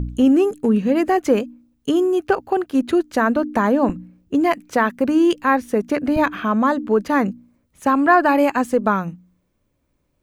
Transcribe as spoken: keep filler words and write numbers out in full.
ᱤᱧᱤᱧ ᱩᱭᱦᱟᱹᱨ ᱮᱫᱟ ᱡᱮ ᱤᱧ ᱱᱤᱛᱚᱜ ᱠᱷᱚᱱ ᱠᱤᱪᱷᱩ ᱪᱟᱸᱫᱳ ᱛᱟᱭᱚᱢ ᱤᱧᱟᱹᱜ ᱪᱟᱹᱠᱨᱤ ᱟᱨ ᱥᱮᱪᱮᱫ ᱨᱮᱭᱟᱜ ᱦᱟᱢᱟᱞ ᱵᱳझᱟᱧ ᱥᱟᱢᱲᱟᱣ ᱫᱟᱲᱮᱭᱟᱜᱼᱟ ᱥᱮ ᱵᱟᱝ ᱾